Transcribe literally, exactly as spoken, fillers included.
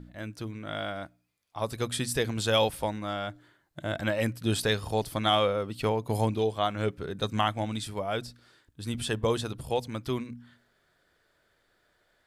En toen uh, had ik ook zoiets tegen mezelf van... Uh, uh, en, en dus tegen God van nou, uh, weet je wel, ik wil gewoon doorgaan. Hup, dat maakt me allemaal niet zoveel uit. Dus niet per se boosheid op God. Maar toen